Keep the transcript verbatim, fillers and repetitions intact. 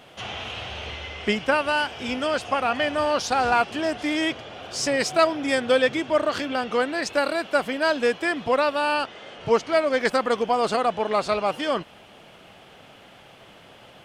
Pitada y no es para menos al Athletic. Se está hundiendo el equipo rojiblanco en esta recta final de temporada. Pues claro que hay que estar preocupados ahora por la salvación.